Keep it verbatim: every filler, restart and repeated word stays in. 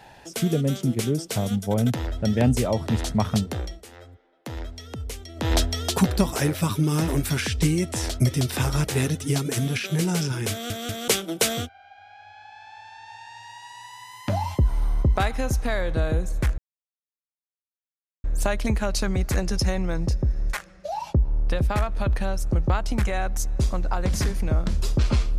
viele Menschen gelöst haben wollen, dann werden sie auch nichts machen. Guckt doch einfach mal und versteht, mit dem Fahrrad werdet ihr am Ende schneller sein. Bikers Paradise. Cycling Culture meets Entertainment. Der Fahrradpodcast mit Martin Gerz und Alex Hüfner.